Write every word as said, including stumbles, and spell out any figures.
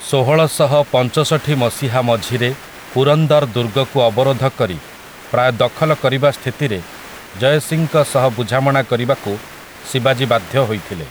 ଷୋହଳଶହ ପଞ୍ଚଷଠି ମସିହା ମଝିରେ ପୁରନ୍ଦର ଦୁର୍ଗକୁ ଅବରୋଧ କରି ପ୍ରାୟ ଦଖଲ କରିବା ସ୍ଥିତିରେ ଜୟ ସିଂଙ୍କ ସହ ବୁଝାମଣା କରିବାକୁ ଶିବାଜୀ ବାଧ୍ୟ ହୋଇଥିଲେ ।